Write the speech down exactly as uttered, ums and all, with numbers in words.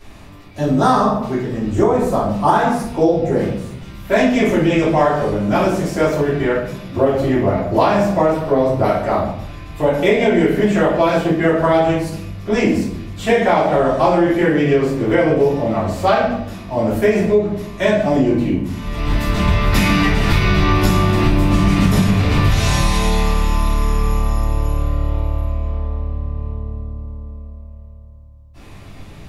And now we can enjoy some ice-cold drinks. Thank you for being a part of another successful repair brought to you by Appliance Parts Pros dot com. For any of your future appliance repair projects, please check out our other repair videos available on our site, on the Facebook, and on YouTube.